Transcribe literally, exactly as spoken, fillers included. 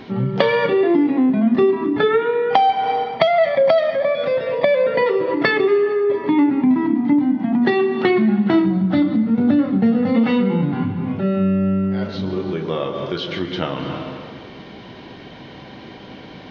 Absolutely love this true tone.